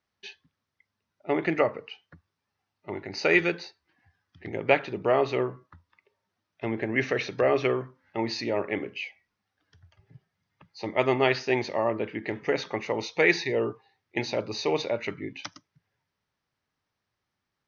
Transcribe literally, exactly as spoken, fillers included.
and we can drop it. And we can save it. We can go back to the browser, and we can refresh the browser, and we see our image. Some other nice things are that we can press Control Space here inside the source attribute